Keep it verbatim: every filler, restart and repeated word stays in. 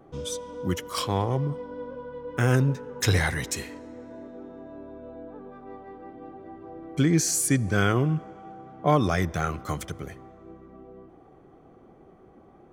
with calm and clarity. Please sit down or lie down comfortably.